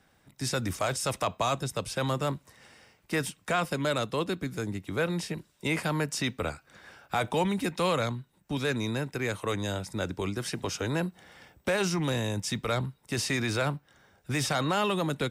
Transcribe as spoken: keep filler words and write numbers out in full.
τις αντιφάσεις, τις αυταπάτες, τα ψέματα. Και κάθε μέρα τότε, επειδή ήταν και κυβέρνηση, είχαμε Τσίπρα. Ακόμη και τώρα, που δεν είναι, τρία χρόνια στην αντιπολίτευση, πόσο είναι, παίζουμε Τσίπρα και ΣΥΡΙΖΑ δυσανάλογα με το